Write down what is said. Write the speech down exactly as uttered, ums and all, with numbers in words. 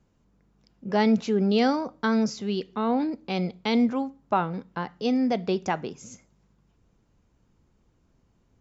Gan Choo Neo, Ang Swee Aun, and Andrew Phang are in the database.